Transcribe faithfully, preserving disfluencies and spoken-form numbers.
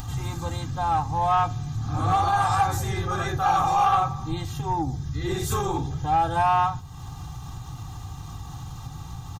Si berita hoak, menolak aksi berita hoak, isu, isu, sara,